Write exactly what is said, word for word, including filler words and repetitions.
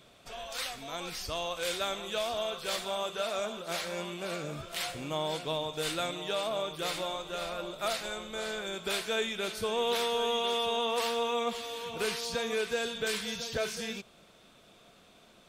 من سائلم یا جواد الائمه، ناقابلم یا جواد الائمه. به غیر تو رشته دل به هیچ کسی